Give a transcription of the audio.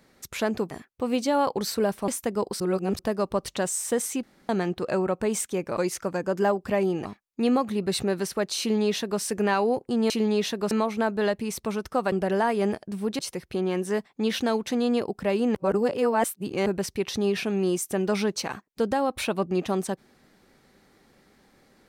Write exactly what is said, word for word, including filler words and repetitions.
sprzętu, powiedziała Ursula von der Leyen podczas sesji Parlamentu Europejskiego wojskowego dla Ukrainy. Nie moglibyśmy wysłać silniejszego sygnału i nie silniejszego można by lepiej spożytkować von der Leyen dwudziestu tych pieniędzy niż na uczynienie Ukrainy bezpieczniejszym miejscem do życia, dodała przewodnicząca